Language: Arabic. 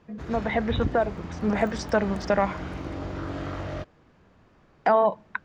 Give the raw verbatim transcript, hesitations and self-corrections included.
ما بحبش الطرب، ما بحبش الطرب بصراحة. اه.